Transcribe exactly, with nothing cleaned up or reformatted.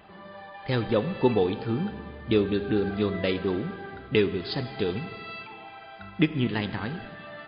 Theo giống của mỗi thứ đều được đường nhuần đầy đủ, đều được sanh trưởng. Đức Như Lai nói,